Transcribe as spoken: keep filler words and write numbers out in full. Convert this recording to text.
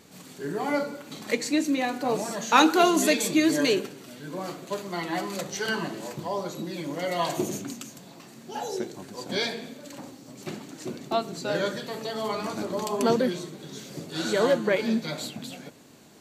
You're going to... Excuse me, uncles. Uncles, excuse here. me. You're going to put my... I'm the chairman. I'll call this meeting right off. Okay? On the side. Louder. Yell at Brayton.